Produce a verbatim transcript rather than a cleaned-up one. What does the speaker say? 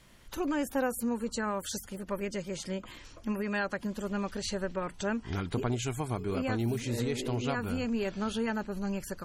Trudno jest teraz mówić o wszystkich wypowiedziach, jeśli mówimy o takim trudnym okresie wyborczym. No, ale to pani szefowa była, ja, pani musi zjeść tą żabę. Ja wiem jedno, że ja na pewno nie chcę